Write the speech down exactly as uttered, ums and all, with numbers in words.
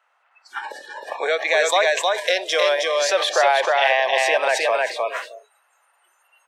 We hope you guys, hope like, you guys like, enjoy, enjoy subscribe, subscribe, and we'll see you on the next one.